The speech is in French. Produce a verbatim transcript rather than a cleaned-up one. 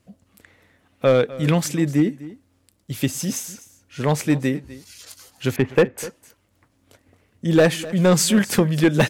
Euh, il lance les dés, il fait six, je lance les dés, je fais sept. Il lâche une insulte au milieu de la